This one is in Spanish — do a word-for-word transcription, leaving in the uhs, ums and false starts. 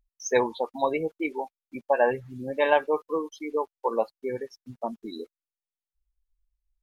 Se usa como digestivo y para disminuir el ardor producido por las fiebres infantiles.